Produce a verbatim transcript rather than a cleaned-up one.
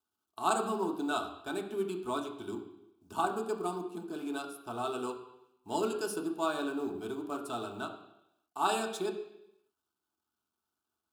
ఆరంభమవుతున్న connectivity ప్రాజెక్టులు ధార్మిక ప్రాముఖ్యం కలిగిన స్థలాలలో మౌలిక సదుపాయాలను మెరుగుపరచాలన్న ఆయా క్షేత్ర